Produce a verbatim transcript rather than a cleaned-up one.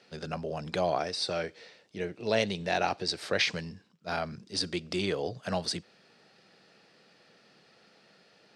the number one guy. So, you know, landing that up as a freshman um, is a big deal. And obviously